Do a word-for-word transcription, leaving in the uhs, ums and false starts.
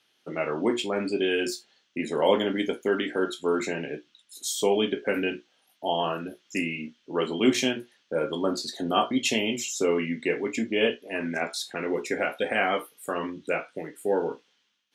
no matter which lens it is. These are all going to be the thirty hertz version. It's solely dependent on the resolution. Uh, the lenses cannot be changed, so you get what you get, and that's kind of what you have to have from that point forward.